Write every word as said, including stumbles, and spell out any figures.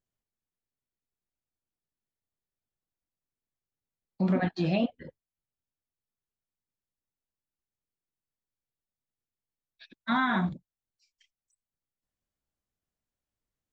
Comprovante de renda? Ah,